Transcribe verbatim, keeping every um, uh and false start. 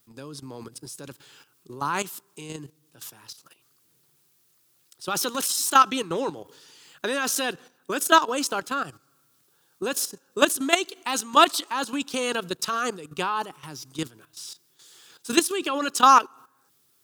those moments instead of life in the fast lane. So I said, let's stop being normal. And then I said, let's not waste our time. Let's, let's make as much as we can of the time that God has given us. So this week I want to talk